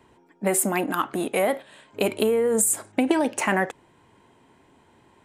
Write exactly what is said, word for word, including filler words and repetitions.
this might not be it. It is maybe like ten or